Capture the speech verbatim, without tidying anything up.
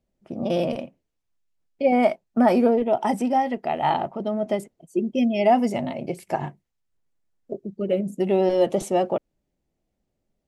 時に、で、まあいろいろ味があるから子供たちが真剣に選ぶじゃないですか。ここれにする、私はこ